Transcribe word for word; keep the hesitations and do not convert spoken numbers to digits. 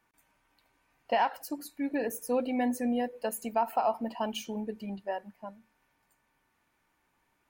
Der Abzugsbügel ist so dimensioniert, dass die Waffe auch mit Handschuhen bedient werden kann.